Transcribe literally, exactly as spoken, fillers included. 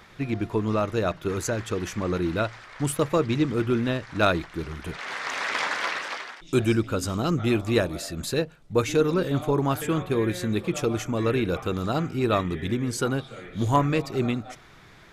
gibi konularda yaptığı özel çalışmalarıyla Mustafa Bilim Ödülü'ne layık görüldü. Ödülü kazanan bir diğer isimse başarılı enformasyon teorisindeki çalışmalarıyla tanınan İranlı bilim insanı Muhammed Emin